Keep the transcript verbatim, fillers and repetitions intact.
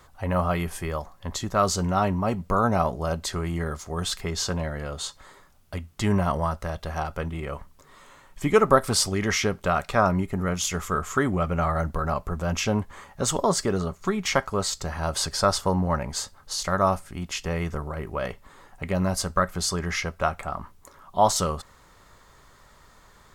I know how you feel. In two thousand nine, my burnout led to a year of worst-case scenarios. I do not want that to happen to you. If you go to breakfast leadership dot com, you can register for a free webinar on burnout prevention, as well as get a free checklist to have successful mornings. Start off each day the right way. Again, that's at breakfast leadership dot com. Also,